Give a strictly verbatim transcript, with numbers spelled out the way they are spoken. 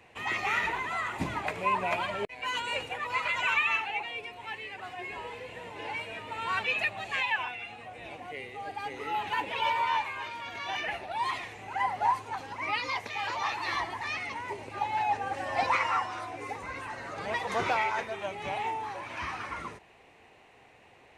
Kami na. Picture po tayo. Okay, okay. Mga kabataan na lang ba?